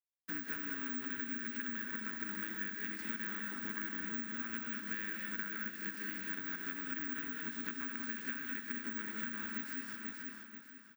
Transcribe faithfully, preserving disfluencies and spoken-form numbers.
Suntem unele dintre cele mai importante momente în istoria poporului român, alături de realitățile țării în care ne aflăm. În primul rând, o sută patruzeci de ani de când Covălnicianu a zis